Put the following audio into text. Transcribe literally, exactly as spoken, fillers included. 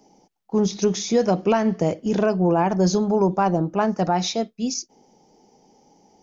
Construcció de planta irregular desenvolupada en planta baixa, pis i golfes.